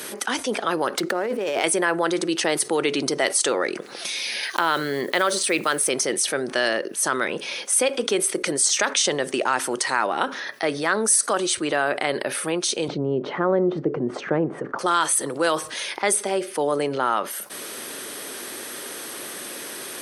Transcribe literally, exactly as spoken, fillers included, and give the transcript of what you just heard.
I think I want to go there, as in I wanted to be transported into that story. Um, and I'll just read one sentence from the summary. Set against the construction of the Eiffel Tower, a young Scottish widow and a French engineer challenge the constraints of class and wealth as they fall in love.